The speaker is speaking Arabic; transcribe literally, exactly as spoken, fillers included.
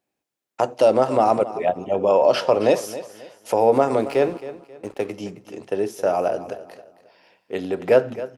حتى مهما عملوا، يعني لو بقوا اشهر ناس، فهو مهما كان انت جديد، انت لسه على قدك. اللي بجد